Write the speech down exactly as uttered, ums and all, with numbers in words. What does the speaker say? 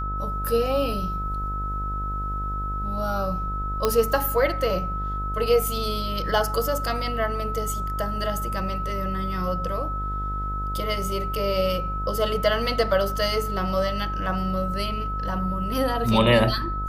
Ok. Wow. O sea, está fuerte. Porque si las cosas cambian realmente así tan drásticamente de un año a otro, quiere decir que, o sea, literalmente para ustedes la moderna, la moden, la moneda argentina, Moneda.